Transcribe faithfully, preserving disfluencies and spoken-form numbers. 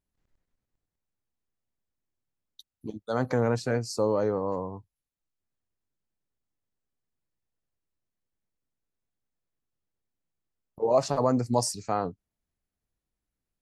من زمان كان بلاش الصاوي، ايوه اه. هو اشهر باند في مصر فعلا.